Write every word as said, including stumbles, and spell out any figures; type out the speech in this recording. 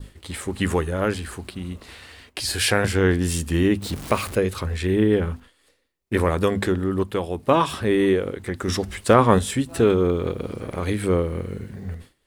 qu'il faut qu'ils voyagent, il faut qu'ils, qu'ils se changent les idées, qu'ils partent à l'étranger. Et voilà, donc l'auteur repart et quelques jours plus tard, ensuite, euh, arrive euh,